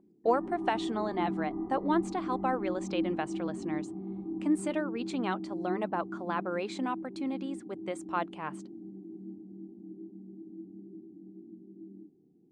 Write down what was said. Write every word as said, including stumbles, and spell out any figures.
or professional in Everett that wants to help our real estate investor listeners, consider reaching out to learn about collaboration opportunities with this podcast.